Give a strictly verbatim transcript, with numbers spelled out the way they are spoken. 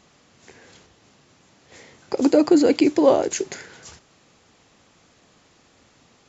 когда казаки плачут.